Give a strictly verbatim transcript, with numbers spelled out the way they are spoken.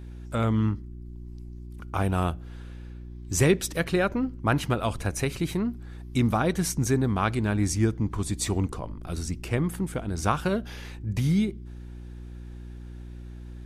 ähm, einer selbsterklärten, manchmal auch tatsächlichen, im weitesten Sinne marginalisierten Position kommen. Also sie kämpfen für eine Sache, die